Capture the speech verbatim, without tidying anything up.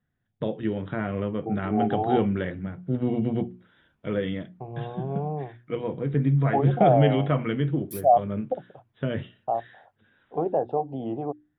โต๊ะอยู่ข้างๆแล้วแบบน้ำมันกระเพื่อมแรงมากปุ๊บปุ๊บปุ๊บอะไรเงี้ยแล้วบอกเฮ้ยเป็นดินไหวไม่รู้ทำอะไรไม่ถูกเลยตอนนั้นใช่ครับเฮ้ยแต่โชคดีที่